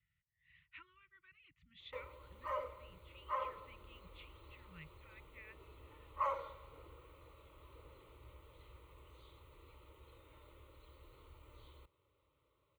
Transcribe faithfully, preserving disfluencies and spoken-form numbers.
Hello, everybody. It's Michelle. This is the Change Your Thinking, Change Your Life podcast.